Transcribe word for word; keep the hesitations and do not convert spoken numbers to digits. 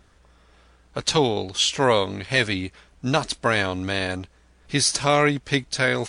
A tall, strong, heavy, nut brown man, his tarry pigtail